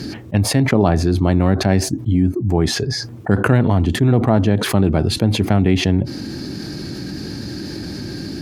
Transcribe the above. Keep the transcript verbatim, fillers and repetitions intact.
and centralizes minoritized youth voices. Her current longitudinal projects, funded by the Spencer Foundation,